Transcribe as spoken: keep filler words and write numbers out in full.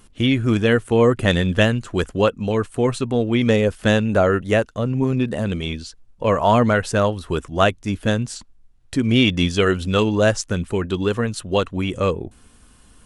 He who therefore can invent with what more forcible we may offend our yet unwounded enemies, or arm ourselves with like defense, to me deserves no less than for deliverance what we owe.